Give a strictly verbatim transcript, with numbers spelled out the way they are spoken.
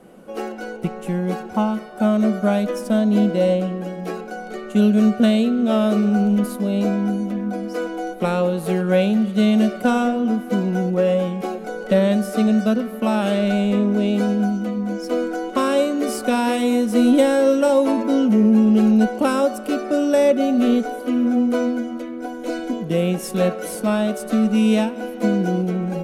Picture a park on a bright sunny day, children playing on swings, flowers arranged in a colorful way, dancing on butterfly wings. High in the sky is a yellow balloon, and the clouds keep letting it through. The day slip slides to the afternoon.